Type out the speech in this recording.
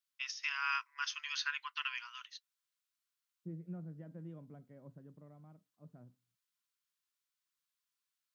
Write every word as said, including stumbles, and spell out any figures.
que sea más universal en cuanto a navegadores. Sí, sí, no sé, ya te digo, en plan que, o sea, yo programar, o sea,